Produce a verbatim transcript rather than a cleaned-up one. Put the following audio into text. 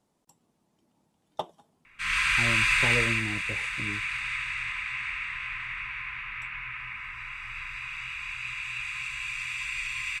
I am following my destiny.